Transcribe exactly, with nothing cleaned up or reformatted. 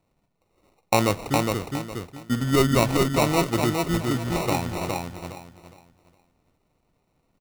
En Afrique, il y a eu un certain nombre de types de distances.